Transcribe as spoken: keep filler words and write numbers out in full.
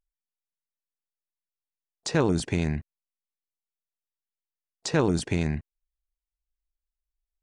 Teller's pin. Teller's pin.